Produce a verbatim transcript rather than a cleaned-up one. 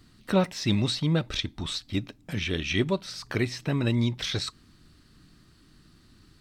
Klad si musíme připustit, že život s Kristem není třesku.